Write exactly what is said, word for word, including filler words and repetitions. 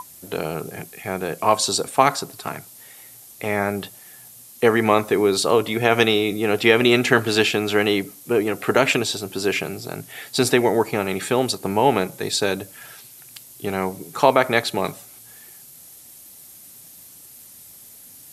uh, had uh, offices at Fox at the time, and every month it was, oh, do you have any, you know, do you have any intern positions or any, you know, production assistant positions? And since they weren't working on any films at the moment, they said, you know, call back next month.